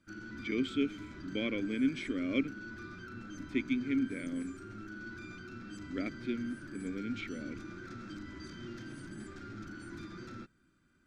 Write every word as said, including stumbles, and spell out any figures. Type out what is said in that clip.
Joseph bought a linen shroud, taking him down, wrapped him in the linen shroud,